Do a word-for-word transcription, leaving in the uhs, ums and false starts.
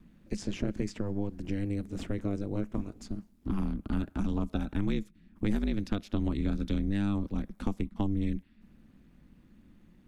it's a showpiece to reward the journey of the three guys that worked on it. So oh, I, I love that. And we've we haven't even touched on what you guys are doing now, like Coffee Commune.